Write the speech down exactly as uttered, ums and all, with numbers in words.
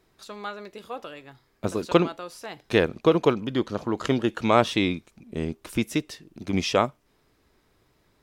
עכשיו, מה זה מתיחות הרגע? עכשיו, קודם, מה אתה עושה? כן, קודם כל, בדיוק, אנחנו לוקחים רקמה שהיא אה, קפיצית, גמישה,